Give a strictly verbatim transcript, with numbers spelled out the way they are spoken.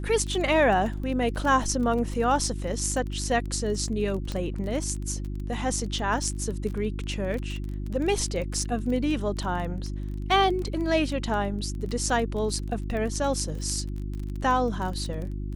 Christian era we may class among Theosophists such sects as Neoplatonists, the Hesychasts of the Greek Church, the mystics of medieval times, and, in later times, the disciples of Paracelsus, Thalhauser,